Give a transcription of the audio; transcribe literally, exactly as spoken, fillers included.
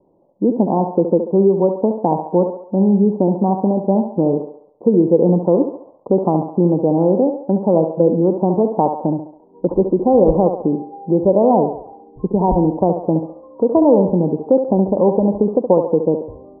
You can access it through your WordPress dashboard and use SenseMap in advanced mode. To use it in a post, click on Schema Generator and select the Your Templates option. If this tutorial helped you, use it a like. If you have any questions, click on the link in the description to open a free support ticket.